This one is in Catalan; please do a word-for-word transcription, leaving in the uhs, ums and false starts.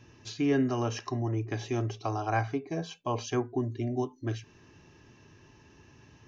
Diferencien de les comunicacions telegràfiques pel seu contingut més.